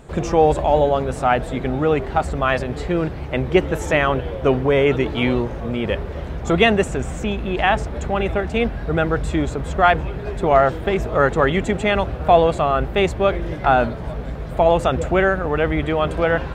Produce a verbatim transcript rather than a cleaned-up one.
controls all along the side so you can really customize and tune and get the sound the way that you need it. So again, this is C E S twenty thirteen. Remember to subscribe to our face or to our YouTube channel. Follow us on Facebook. Uh, follow us on Twitter or whatever you do on Twitter.